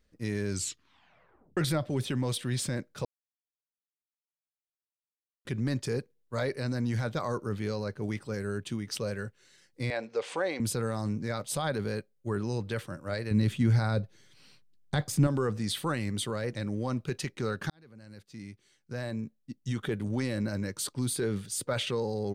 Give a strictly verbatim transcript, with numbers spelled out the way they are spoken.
is, for example, with your most recent, you could mint it, right? And then you had the art reveal like a week later or two weeks later. And the frames that are on the outside of it were a little different, right? And if you had X number of these frames, right, and one particular kind of an N F T, then you could win an exclusive special